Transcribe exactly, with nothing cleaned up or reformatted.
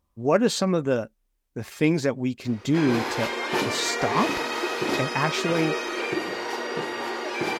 what are some of the, the things that we can do to, to stop and actually